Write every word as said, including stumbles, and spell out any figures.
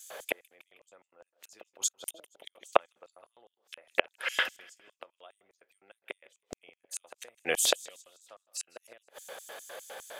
gaming on semmoinen, että silloin kun se kuuluu jostain, jota sä haluat tehdä, niin silloin tavallaan ihmiset jo näkee niin, että sä oot tehnyt sen, jolloin sä saat sen helposti.